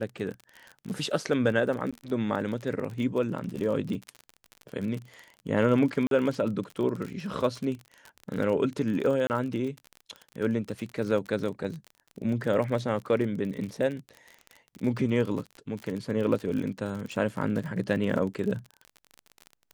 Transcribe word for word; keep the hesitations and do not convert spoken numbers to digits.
لك كده. مفيش اصلا بني ادم عنده المعلومات الرهيبه اللي عند الاي اي دي، فاهمني؟ يعني انا ممكن بدل ما اسال دكتور يشخصني، انا لو قلت للاي اي انا عندي ايه يقول لي انت فيك كذا وكذا وكذا. وممكن اروح مثلا اقارن بين انسان ممكن يغلط، ممكن انسان يغلط يقول لي انت مش عارف عندك حاجه تانية او كده.